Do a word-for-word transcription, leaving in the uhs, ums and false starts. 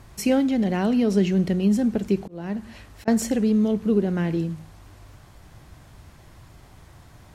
L'administració en general i els ajuntaments en particular fan servir molt programari.